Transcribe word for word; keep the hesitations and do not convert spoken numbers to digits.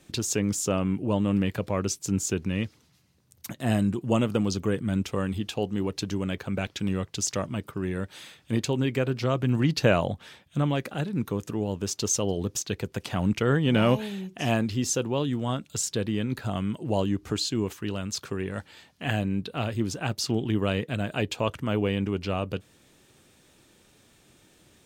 to sing some well-known makeup artists in Sydney. And one of them was a great mentor, and he told me what to do when I come back to New York to start my career. And he told me to get a job in retail. And I'm like, I didn't go through all this to sell a lipstick at the counter, you know? Right. And he said, well, you want a steady income while you pursue a freelance career. And uh, he was absolutely right. And I, I talked my way into a job at